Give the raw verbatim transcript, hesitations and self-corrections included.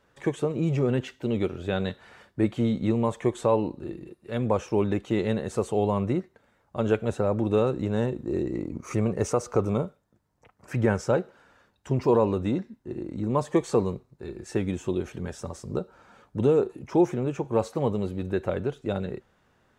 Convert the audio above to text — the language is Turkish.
Köksal'ın iyice öne çıktığını görürüz. Yani belki Yılmaz Köksal en başroldeki en esas olan değil. Ancak mesela burada yine e, filmin esas kadını Figen Say, Tunç Oral'la değil, e, Yılmaz Köksal'ın e, sevgilisi oluyor film esnasında. Bu da çoğu filmde çok rastlamadığımız bir detaydır. Yani